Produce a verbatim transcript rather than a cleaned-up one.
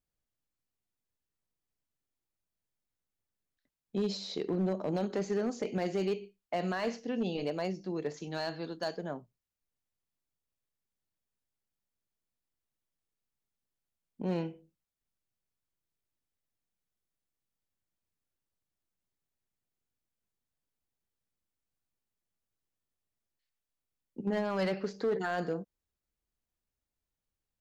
Ixi, o, no- o nome do tecido eu não sei, mas ele é mais pro ninho, ele é mais duro, assim, não é aveludado, não. Hum, não, ele é costurado.